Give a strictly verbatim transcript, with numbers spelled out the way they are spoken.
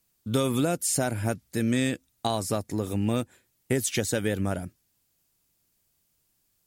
Dövlət sərhəddimi, azadlığımı heç kəsə vermərəm.